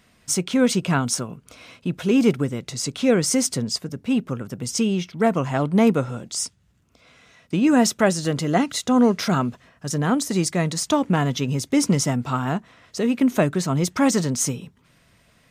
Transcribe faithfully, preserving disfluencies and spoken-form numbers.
Security Council. He pleaded with it to secure assistance for the people of the besieged, rebel-held neighbourhoods. The U S President-elect Donald Trump has announced that he's going to stop managing his business empire so he can focus on his presidency.